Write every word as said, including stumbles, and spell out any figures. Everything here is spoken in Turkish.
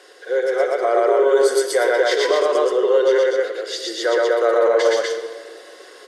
Evet, karbon lojistik yani taşıma alanları olacak. İşte cam,